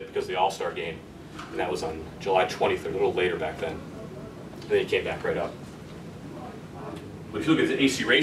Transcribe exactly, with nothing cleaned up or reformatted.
because of the All-Star game, and that was on July twenty-third, a little later back then. And then he came back right up. But if you look at the A C Racing,